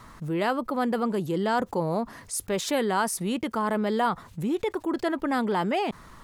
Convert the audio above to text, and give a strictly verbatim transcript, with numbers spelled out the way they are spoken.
விழாவுக்கு வந்தவங்க எல்லாருக்கும் ஸ்பெஷலா ஸ்வீட், காரமெல்லாம் வீட்டுக்கு குடுத்து அனுப்புனாங்களாமே.